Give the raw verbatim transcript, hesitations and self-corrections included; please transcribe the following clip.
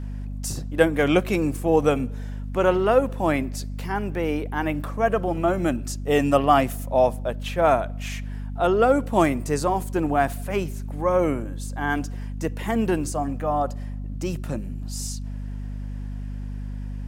You don't go looking for them, but a low point can be an incredible moment in the life of a church. A low point is often where faith grows and dependence on God deepens.